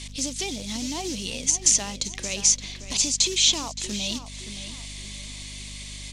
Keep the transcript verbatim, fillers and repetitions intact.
He's a villain, I know he is, sighed Grace, but he's too sharp for me.